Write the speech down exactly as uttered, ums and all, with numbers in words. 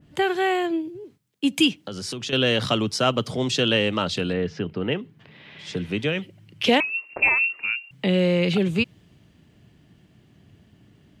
יותר איטי. אז זה סוג של חלוצה בתחום של מה? של סרטונים? של וידאוים? כן. של וידאו.